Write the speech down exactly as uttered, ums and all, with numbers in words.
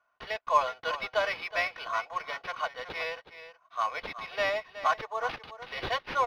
कळंतर दिता रे ही बँक ल्हान भुरग्यांच्या खात्याचेर हांवें चितिल्लें ताचे परस कितलेशेच चड